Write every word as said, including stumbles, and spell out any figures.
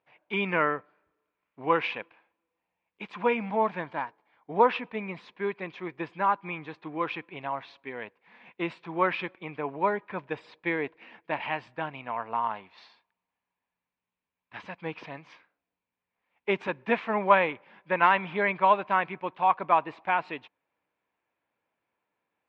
inner worship. It's way more than that. Worshipping in spirit and truth does not mean just to worship in our spirit. It's to worship in the work of the Spirit that has done in our lives. Does that make sense? It's a different way than I'm hearing all the time people talk about this passage.